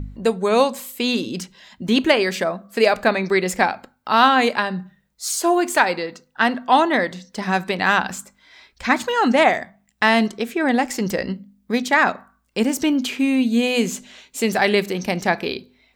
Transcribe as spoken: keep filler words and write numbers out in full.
the world feed the player show for the upcoming Breeders' Cup. I am so excited and honoured to have been asked. Catch me on there. And if you're in Lexington, reach out. It has been two years since I lived in Kentucky.